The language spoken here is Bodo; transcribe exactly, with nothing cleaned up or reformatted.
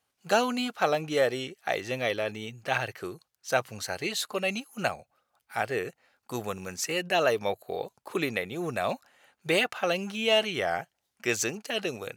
गावनि फालांगियारि आइजें-आइलानि दाहारखौ जाफुंसारै सुख'नायनि उनाव आरो गुबुन मोनसे दालाय-मावख' खुलिनायनि उनाव बे फालांगियारिया गोजों जादोंमोन।